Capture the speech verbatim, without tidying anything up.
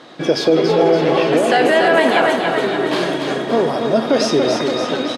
Это особенно ничего? Особенного нет. Ну ладно, красиво.